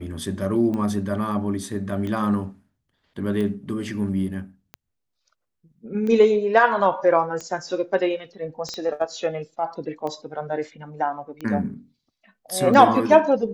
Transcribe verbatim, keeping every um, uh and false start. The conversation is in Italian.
Se da Roma, se da Napoli, se da Milano, dove, dove ci conviene. Milano no, però, nel senso che poi devi mettere in considerazione il fatto del costo per andare fino a Milano, capito? Mm. Se Eh, no, no, più che devo... altro do-